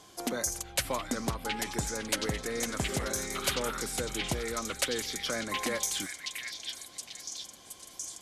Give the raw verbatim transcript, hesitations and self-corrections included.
Fuck them other niggas anyway, they ain't a threat. I focus every day on the place you're trying to get to.